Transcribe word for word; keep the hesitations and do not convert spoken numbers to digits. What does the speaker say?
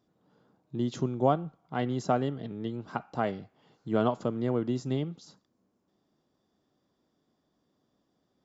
Lee Choon Guan Aini Salim and Lim Hak Tai you are not familiar with these names